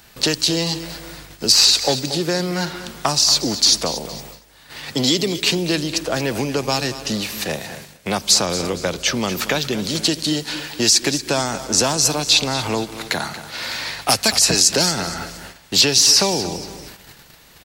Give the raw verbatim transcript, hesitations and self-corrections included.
Děti s obdivem a s úctou. In jedem Kinde liegt eine wunderbare Tiefe, napsal Robert Schumann. V každém dítěti je skrytá zázračná hloubka. A tak se zdá, že jsou